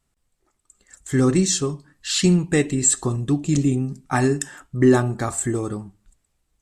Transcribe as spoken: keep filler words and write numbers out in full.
Floriso ŝin petis konduki lin al Blankafloro.